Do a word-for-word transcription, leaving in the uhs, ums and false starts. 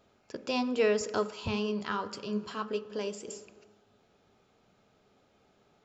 The dangers of hanging out in public places.